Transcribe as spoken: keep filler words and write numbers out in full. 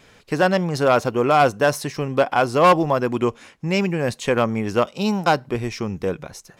که زن میرزا اسدالله از دستشون به عذاب اومده بود و نمیدونست چرا میرزا اینقدر بهشون دل بسته.